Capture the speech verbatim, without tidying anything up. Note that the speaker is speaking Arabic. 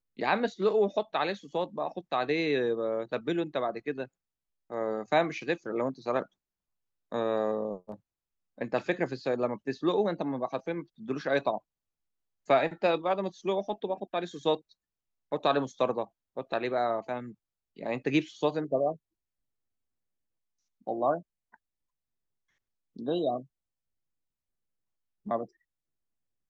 يا عم اسلقه وحط عليه صوصات بقى، حط عليه آه، تبله انت بعد كده. آه، فاهم؟ مش هتفرق لو انت سلقته. آه، انت الفكره في الس... لما بتسلقه انت ما حرفيا ما بتديلوش اي طعم. فانت بعد ما تسلقه حطه بقى، حط عليه صوصات، حط عليه مستردة، حط عليه بقى، فاهم؟ يعني انت جيب صوصات انت بقى. والله. ليه يا عم؟ ما بت...